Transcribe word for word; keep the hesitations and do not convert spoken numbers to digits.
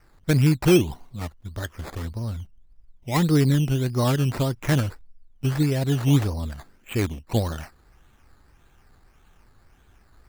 Then he, too, left the breakfast table and, wandering into the garden, saw Kenneth busy at his easel in a shady corner.